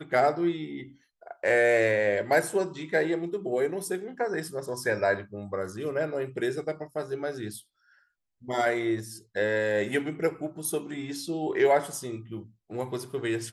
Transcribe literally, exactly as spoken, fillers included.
complicado e é, mas sua dica aí é muito boa. Eu não sei como fazer isso na sociedade como o Brasil, né? Na empresa dá para fazer mais isso. Mas é, e eu me preocupo sobre isso. Eu acho assim que uma coisa que eu vejo